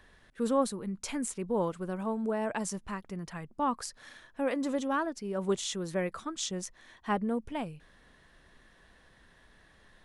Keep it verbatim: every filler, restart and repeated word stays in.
She was also intensely bored with her home where, as if packed in a tight box, her individuality, of which she was very conscious, had no play.